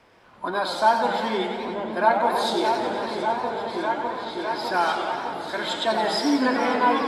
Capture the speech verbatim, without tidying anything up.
У нас sadrži dragocjene za kršćane svih vremena